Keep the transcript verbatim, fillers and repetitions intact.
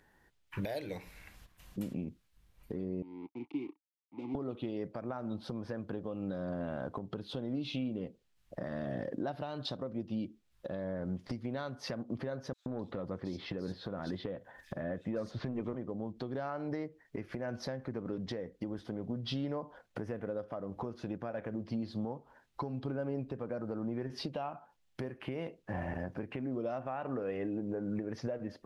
Bello. Mm-mm. Eh, perché da quello che parlando insomma sempre con, eh, con persone vicine, eh, la Francia proprio ti, ehm, ti finanzia, finanzia molto la tua crescita personale, cioè eh, ti dà un sostegno economico molto grande e finanzia anche i tuoi progetti. Questo mio cugino, per esempio, era da fare un corso di paracadutismo completamente pagato dall'università perché, eh, perché lui voleva farlo e l- l'università gli